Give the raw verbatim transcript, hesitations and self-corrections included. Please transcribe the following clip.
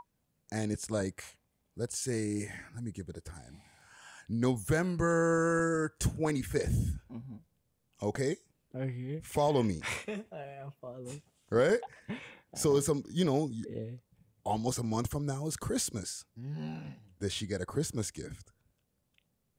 and it's like, let's say, let me give it a time. November twenty-fifth. Mm-hmm. Okay? Okay. Follow me. I am following. Right? So it's, um, you know, yeah. almost a month from now is Christmas. Mm. Does she get a Christmas gift?